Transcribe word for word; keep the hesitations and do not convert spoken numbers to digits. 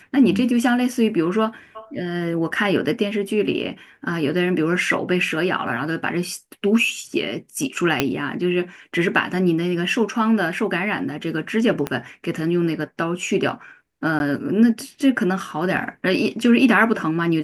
那你这就像类似于，比如说，呃，我看有的电视剧里啊、有的人比如说手被蛇咬了，然后他把这血毒血挤出来一样，就是只是把他你那个受创的、受感染的这个指甲部分给他用那个刀去掉，呃，那这这可能好点儿，呃，一就是一点儿也不疼嘛，你